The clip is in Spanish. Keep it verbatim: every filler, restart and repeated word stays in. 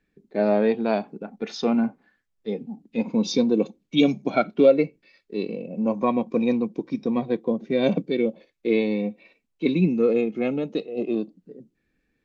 Cada vez la- las personas, eh, en función de los tiempos actuales, eh, nos vamos poniendo un poquito más desconfiadas, pero eh, qué lindo, eh, realmente. eh, eh,